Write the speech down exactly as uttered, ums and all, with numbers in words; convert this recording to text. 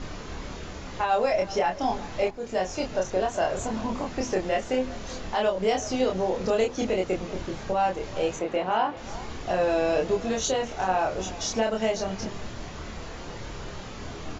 Ah ouais, et puis attends, écoute la suite parce que là, ça, ça va encore plus te glacer. Alors bien sûr, bon, dans l'équipe, elle était beaucoup plus froide, et cetera. Euh, donc le chef a, je, je l'abrège un petit